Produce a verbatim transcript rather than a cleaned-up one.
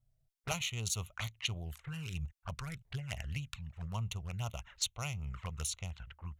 Flashes of actual flame, a bright glare leaping from one to another, sprang from the scattered group.